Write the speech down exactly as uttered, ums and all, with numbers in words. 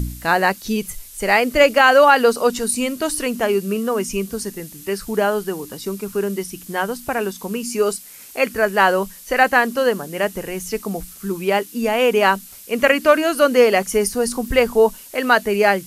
Cada kit será entregado a los ochocientos treinta y un mil novecientos setenta y tres jurados de votación que fueron designados para los comicios. El traslado será tanto de manera terrestre como fluvial y aérea. En territorios donde el acceso es complejo, el material